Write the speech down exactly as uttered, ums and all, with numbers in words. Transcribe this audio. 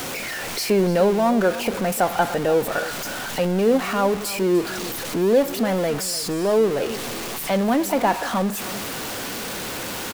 to no longer kick myself up and over. I knew how to lift my legs slowly. And once I got comfortable,